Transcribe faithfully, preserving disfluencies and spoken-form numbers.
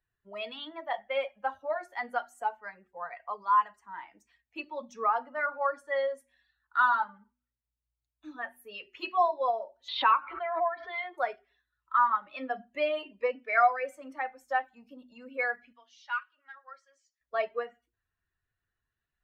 winning that the, the horse ends up suffering for it a lot of times. People drug their horses. Um, let's see. People will shock their horses. Like um, in the big, big barrel racing type of stuff, you can you hear people shocking their horses, like with